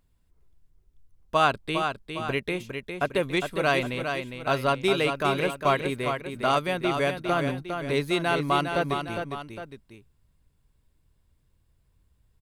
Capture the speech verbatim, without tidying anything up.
ਭਾਰਤੀ, British ਅਤੇ ਵਿਸ਼ਵ ਰਾਏ ਨੇ ਆਜ਼ਾਦੀ ਲਈ ਕਾਂਗਰਸ ਪਾਰਟੀ ਦੇ ਦਾਅਵਿਆਂ ਦੀ ਵੈਧਤਾ ਨੂੰ ਤੇਜ਼ੀ ਨਾਲ ਮਾਨਤਾ ਦਿੱਤੀ।